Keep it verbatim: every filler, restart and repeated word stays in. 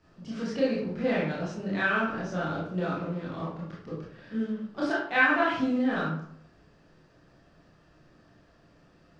de forskellige grupperinger, der sådan er, altså nørderne og bup, bup, bup. Mm. Og så er der hende her,